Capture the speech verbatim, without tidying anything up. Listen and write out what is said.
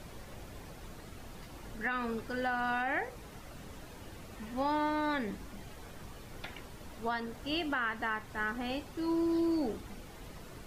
brown color one, one के बाद आता है two,